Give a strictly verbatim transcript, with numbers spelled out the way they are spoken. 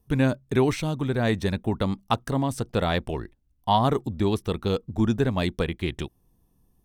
പ്പിന് രോഷാകുലരായ ജനക്കൂട്ടം അക്രമാസക്തരായപ്പോൾ ആറ് ഉദ്യോഗസ്ഥർക്ക് ഗുരുതരമായി പരിക്കേറ്റു